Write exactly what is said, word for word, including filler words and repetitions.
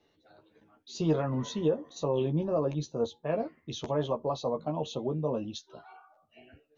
Si hi renuncia, se l'elimina de la llista d'espera i s'ofereix la plaça vacant al següent de la llista.